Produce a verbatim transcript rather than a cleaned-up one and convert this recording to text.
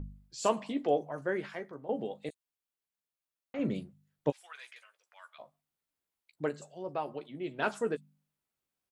some people are very hypermobile in timing before they get under the barbell. But it's all about what you need. And that's where the